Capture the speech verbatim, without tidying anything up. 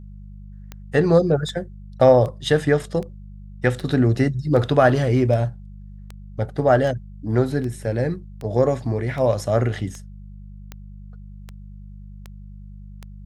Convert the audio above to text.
المهم يا باشا، اه شاف يافطة. يافطة الأوتيل دي مكتوب عليها إيه بقى؟ مكتوب عليها نزل السلام وغرف مريحة وأسعار رخيصة.